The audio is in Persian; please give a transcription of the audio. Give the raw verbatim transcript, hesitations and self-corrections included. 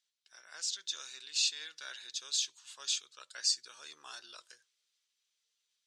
در عصر جاهلی شعر در حجاز شکوفا شد و قصیده‌های معلقه